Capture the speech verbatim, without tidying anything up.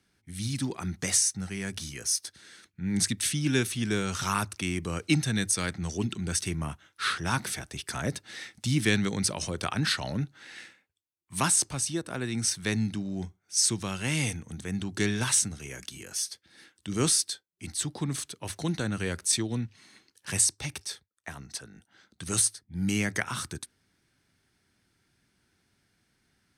wie du am besten reagierst. Es gibt viele, viele Ratgeber, Internetseiten rund um das Thema Schlagfertigkeit. Die werden wir uns auch heute anschauen. Was passiert allerdings, wenn du souverän und wenn du gelassen reagierst? Du wirst in Zukunft aufgrund deiner Reaktion Respekt ernten. Du wirst mehr geachtet